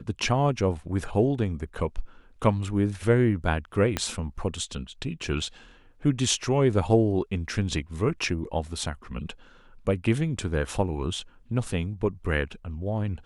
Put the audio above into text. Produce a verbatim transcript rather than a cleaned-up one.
The charge of withholding the cup comes with very bad grace from Protestant teachers who destroy the whole intrinsic virtue of the sacrament by giving to their followers nothing but bread and wine.